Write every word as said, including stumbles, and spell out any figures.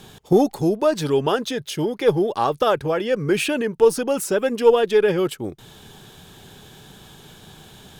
હું ખૂબ જ રોમાંચિત છું કે હું આવતા અઠવાડિયે મિશન ઇમ્પોસિબલ સેવન જોવા જઈ રહ્યો છું.